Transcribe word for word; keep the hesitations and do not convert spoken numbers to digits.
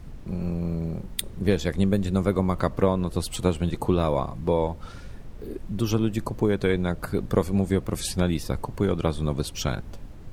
wiesz, jak nie będzie nowego Maca Pro, no to sprzedaż będzie kulała, bo dużo ludzi kupuje to jednak, mówię o profesjonalistach, kupuje od razu nowy sprzęt.